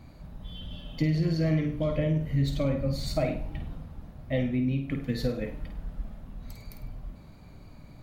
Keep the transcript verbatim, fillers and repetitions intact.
This is an important historical site, and we need to preserve it.